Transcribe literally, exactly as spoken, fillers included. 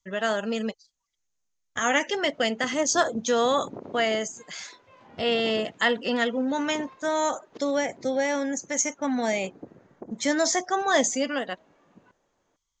volver a dormirme. Ahora que me cuentas eso, yo pues eh, al- en algún momento tuve, tuve una especie como de, yo no sé cómo decirlo, era